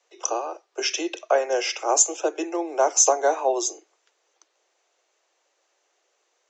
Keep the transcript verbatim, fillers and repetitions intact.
Bra besteht eine Straßenverbindung nach Sangerhausen.